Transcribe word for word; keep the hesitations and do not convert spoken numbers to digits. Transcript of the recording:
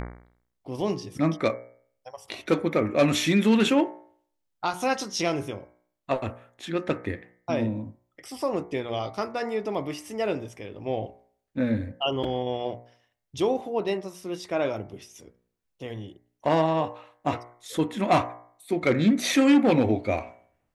ご存知ですか？なんか聞いたことある。あの心臓でしょ？あ、それはちょっと違うんですよ。あ、違ったっけ？はい。うん、エクソソームっていうのは簡単に言うとまあ物質にあるんですけれども、ええ、あのー、情報を伝達する力がある物質っていうふうに。ああ、あ、そっちの、あ、そうか、認知症予防の方か。